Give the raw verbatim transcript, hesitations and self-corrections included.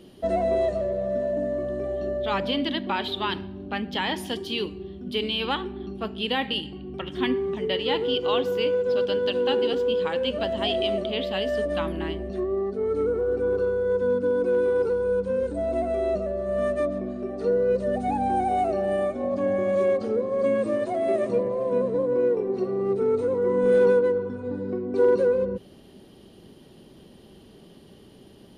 राजेंद्र पासवान, पंचायत सचिव, जेनेवा, फकीराडी प्रखंड भंडरिया की ओर से स्वतंत्रता दिवस की हार्दिक बधाई एवं ढेर सारी शुभकामनाएं।